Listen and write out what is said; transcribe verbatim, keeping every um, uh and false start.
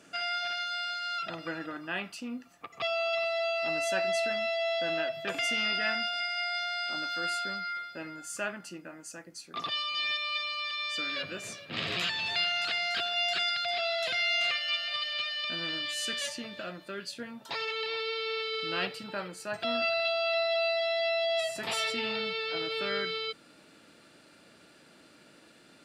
And I'm going to go nineteenth on the second string, then that fifteen again on the first string, then the seventeenth on the second string. So we got this. And then the sixteenth on the third string, nineteenth on the second, sixteen on the third,